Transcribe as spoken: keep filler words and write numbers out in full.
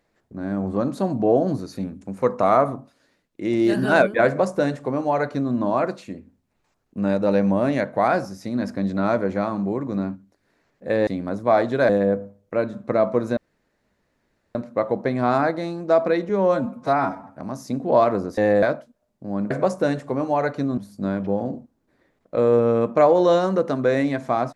né? Os ônibus são bons, assim, confortável. E, não, eu Aham. viajo bastante. Como eu moro aqui no norte, né, da Alemanha, quase, assim, na Escandinávia, já, Hamburgo, né? É, sim, mas vai direto. Para, por exemplo, para Copenhagen, dá para ir de ônibus. Tá, é umas cinco horas, assim, direto. Um ônibus bastante. Como eu moro aqui no, né, é bom. Para Holanda também é fácil.